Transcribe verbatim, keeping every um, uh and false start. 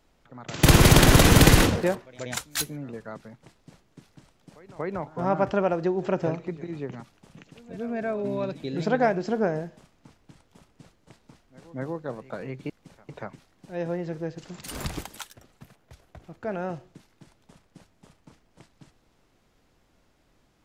क्या बढ़िया कुछ नहीं लेगा पे कोई नॉक हां पत्थर वाला जो ऊपर था कित दीजिएगा जो मेरा वो वाला किल दूसरा का है दूसरा का है मेरे को क्या पता एक ही था ए हो नहीं सकता ऐसे तो पक्का ना